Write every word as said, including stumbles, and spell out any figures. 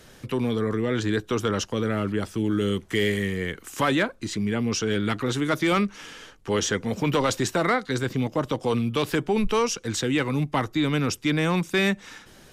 Uno de los rivales directos de la escuadra albiazul que falla, y si miramos la clasificación, pues el conjunto gastistarra, que es decimocuarto con doce puntos, el Sevilla con un partido menos tiene once,